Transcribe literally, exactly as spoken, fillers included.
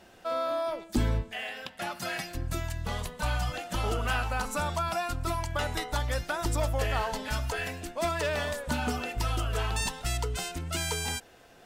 El café tostado y colado. Una taza para el trompetista que está sofocado. El café. Oye.